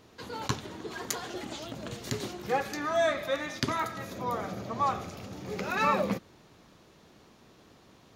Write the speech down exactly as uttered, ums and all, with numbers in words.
Jesse Ray, finish practice for us. Come on. Go.